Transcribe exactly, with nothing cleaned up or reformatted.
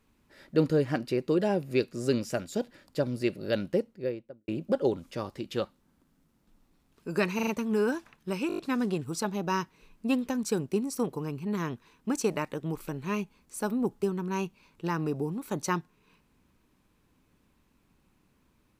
đồng thời hạn chế tối đa việc dừng sản xuất trong dịp gần Tết gây tâm lý bất ổn cho thị trường. Gần hai tháng nữa là hết năm hai nghìn không trăm hai mươi ba, nhưng tăng trưởng tín dụng của ngành ngân hàng mới chỉ đạt được một phần hai so với mục tiêu năm nay là mười bốn phần trăm.